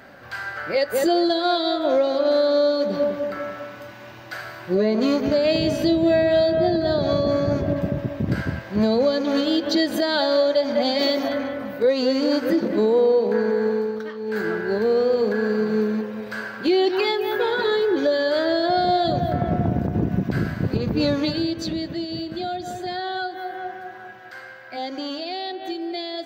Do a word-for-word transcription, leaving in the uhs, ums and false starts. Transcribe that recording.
It's a long road when you face the world alone. No one reaches out a hand for you to hold. You can find love if you reach within yourself, and the emptiness